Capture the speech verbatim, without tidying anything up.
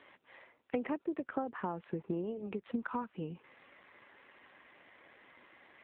and come to the clubhouse with me and get some coffee.